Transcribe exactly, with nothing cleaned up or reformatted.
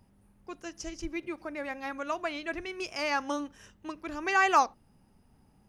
กูจะใช้ชีวิตอยู่คนเดียวยังไงบนโลกใบนี้โดยที่ไม่มีแอร์มึงมึงกูทำไม่ได้หรอก